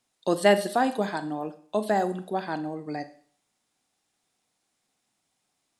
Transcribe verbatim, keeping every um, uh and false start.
o ddeddfau gwahanol o fewn gwahanol wledydd.